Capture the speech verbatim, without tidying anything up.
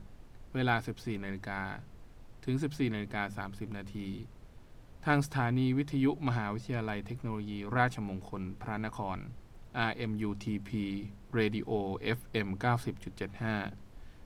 เวลา สิบสี่นาฬิกา ถึง สิบสี่นาฬิกาสามสิบนาที ทางสถานีวิทยุมหาวิทยาลัยเทคโนโลยีราชมงคลพระนคร อาร์ เอ็ม ยู ที พี Radio เอฟ เอ็ม เก้าสิบจุดเจ็ดห้า